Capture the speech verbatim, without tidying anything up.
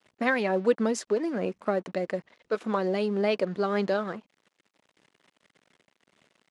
"Marry, I would most willingly," cried the beggar, "but for my lame leg and blind eye."